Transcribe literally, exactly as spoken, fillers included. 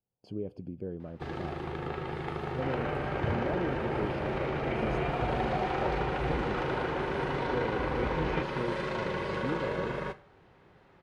So we have to be very mindful of that. And then another implication is where interest rates are zero,